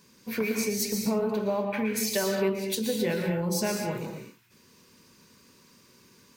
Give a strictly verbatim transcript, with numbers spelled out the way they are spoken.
Priests is composed of all priest delegates to the General Assembly.